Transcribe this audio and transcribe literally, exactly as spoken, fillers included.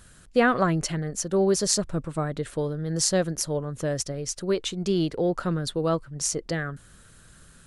The outlying tenants had always a supper provided for them in the servants' hall on Thursdays, to which, indeed, all comers were welcome to sit down.